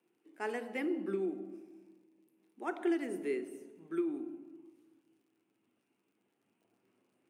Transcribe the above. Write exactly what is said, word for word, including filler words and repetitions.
Color them blue. What color is this? Blue.